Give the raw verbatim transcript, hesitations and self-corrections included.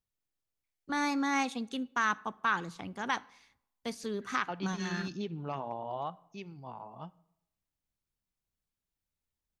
ไม่ไม่ฉันกินปลาเปล่าๆหรือฉันก็แบบไปซื้อผักเอามาดีๆอิ่มหรออิ่มหรอ